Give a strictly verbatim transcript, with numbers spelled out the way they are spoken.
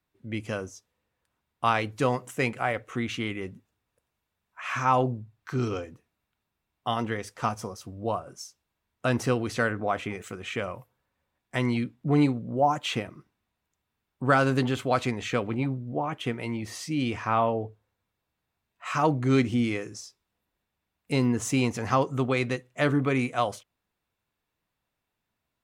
because I don't think I appreciated how good Andreas Katsulas was until we started watching it for the show. And you, when you watch him, rather than just watching the show, when you watch him and you see how, how good he is in the scenes and how the way that everybody else